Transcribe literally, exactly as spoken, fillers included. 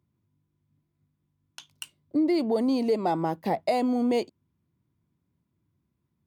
Ndị Igbo niile ma maka emume